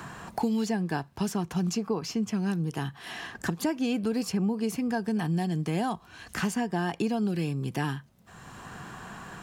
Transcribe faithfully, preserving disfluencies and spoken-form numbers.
고무장갑 벗어 던지고 신청합니다. 갑자기 노래 제목이 생각은 안 나는데요. 가사가 이런 노래입니다.